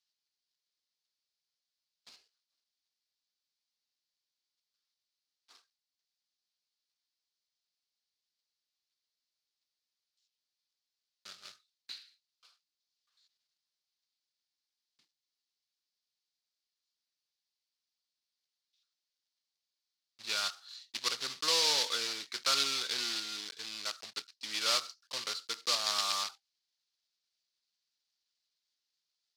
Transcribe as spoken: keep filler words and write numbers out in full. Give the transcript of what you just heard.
Ya. Y por ejemplo, eh, ¿qué tal el, el- la competitividad con respecto a